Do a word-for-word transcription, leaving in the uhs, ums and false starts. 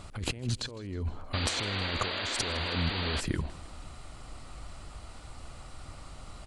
I came to tell you I'm staying like last year I had been with you.